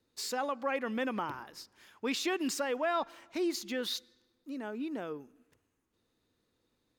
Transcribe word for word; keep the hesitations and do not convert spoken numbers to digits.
celebrate or minimize. We shouldn't say, well, he's just, you know, you know,